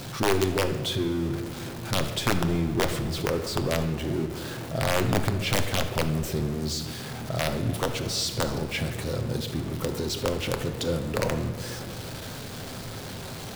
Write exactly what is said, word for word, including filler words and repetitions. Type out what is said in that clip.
really want to have too many reference works around you, uh, you can check up on things. Uh, you've got your spell checker. Most people have got their spell checker turned on.